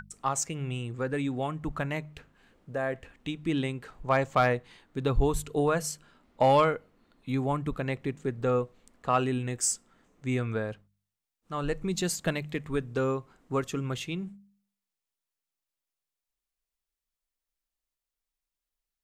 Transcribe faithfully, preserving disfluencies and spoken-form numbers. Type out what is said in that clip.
asking me whether you want to connect that T P-Link Wi-Fi with the host O S or you want to connect it with the Kali Linux VMware. Now let me just connect it with the virtual machine.